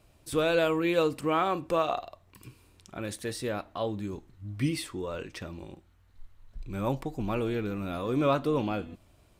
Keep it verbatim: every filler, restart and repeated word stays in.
Venezuela Real Trump. Anestesia audiovisual, chamo. Me va un poco mal oír de nada. Hoy me va todo mal.